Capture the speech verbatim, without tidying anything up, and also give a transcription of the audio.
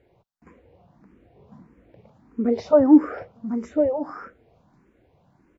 Большой ух, большой ух.